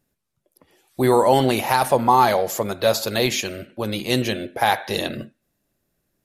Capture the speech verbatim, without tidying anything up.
We were only half a mile from the destination when the engine packed in.